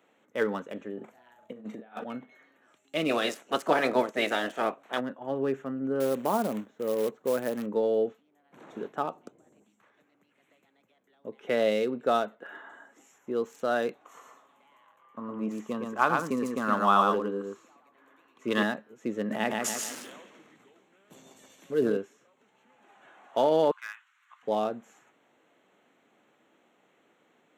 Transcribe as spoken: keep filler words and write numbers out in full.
everyone's entered into that one. Anyways, let's go ahead and go over today's item shop. I went all the way from the bottom, so let's go ahead and go to the top. Okay, we got Steel Sight. Some of these skins. I haven't seen this skin in a while. What is this? Season, season X. What is this? Oh, okay. Applauds.